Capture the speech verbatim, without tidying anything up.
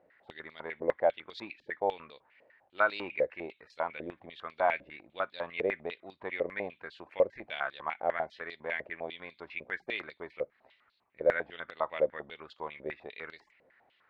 che rimanere bloccati così. Secondo, la Lega, che stando agli ultimi sondaggi guadagnerebbe ulteriormente su Forza Italia, ma avanzerebbe anche il Movimento cinque Stelle. Questa è la ragione per la quale poi Berlusconi invece è restretto.